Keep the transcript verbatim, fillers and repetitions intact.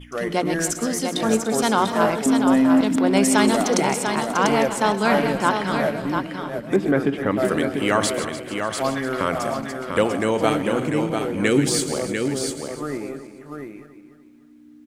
Right get an exclusive twenty percent off when they sign up today at I X L learning dot com. This message comes from N P R Sponsors. Content. Don't know about, don't know about, no sweat, no sweat.